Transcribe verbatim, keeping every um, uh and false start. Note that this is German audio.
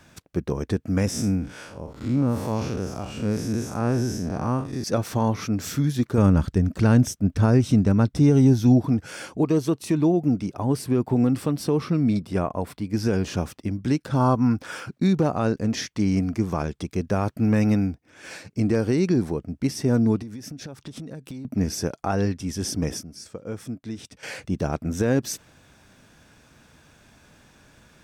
bedeutet messen. Erforschen Physiker nach den kleinsten Teilchen der Materie suchen oder Soziologen die Auswirkungen von Social Media auf die Gesellschaft im Blick haben. Überall entstehen gewaltige Datenmengen. In der Regel wurden bisher nur die wissenschaftlichen Ergebnisse all dieses Messens veröffentlicht. Die Daten selbst